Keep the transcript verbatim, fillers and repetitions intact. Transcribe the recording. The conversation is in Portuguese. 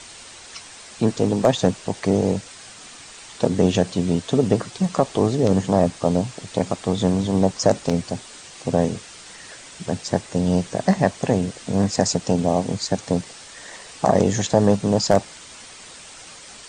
Entendo bastante, porque também já tive. Tudo bem que eu tinha catorze anos na época, né? Eu tinha catorze anos e um metro e setenta por aí. um metro e setenta, é, por aí. um metro e sessenta e nove, um metro e setenta. Aí justamente nessa